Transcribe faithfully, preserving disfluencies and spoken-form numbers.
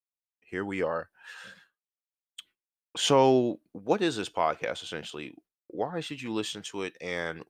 here we are. So, what is this podcast essentially? Why should you listen to it, and